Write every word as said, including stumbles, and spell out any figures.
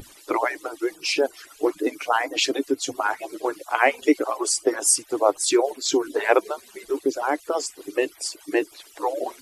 Träume, Wünsche und in kleine Schritte zu machen und eigentlich aus der Situation zu lernen, wie du gesagt hast, mit, mit Pro- und